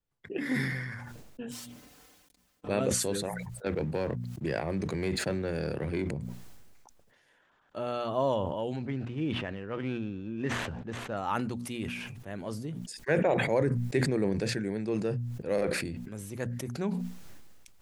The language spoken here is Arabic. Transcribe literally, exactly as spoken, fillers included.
لا بس بس هو يا صراحة اسطى. شخصية جبارة، بيبقى عنده كمية فن رهيبة. اه اه هو ما بينتهيش يعني الراجل، لسه لسه عنده كتير، فاهم قصدي. سمعت عن حوار التكنو اللي منتشر اليومين دول ده؟ ايه رأيك فيه؟ مزيكا التكنو.